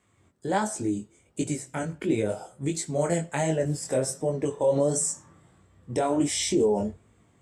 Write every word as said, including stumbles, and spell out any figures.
Lastly, it is unclear which modern islands correspond to Homer's Doulichion.